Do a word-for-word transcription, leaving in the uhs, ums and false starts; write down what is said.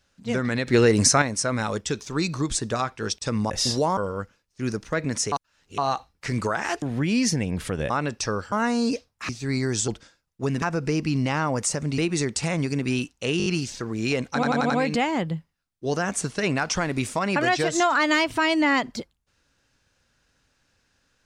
Yeah. They're manipulating science somehow. It took three groups of doctors to monitor through the pregnancy. Uh, congrats. Reasoning for this. Monitor her. I'm three years old. When they have a baby now at seventy, babies are ten, you're going to be eighty-three. And well, I, I, I we're mean, dead. Well, that's the thing. Not trying to be funny, I'm but just... No, and I find that...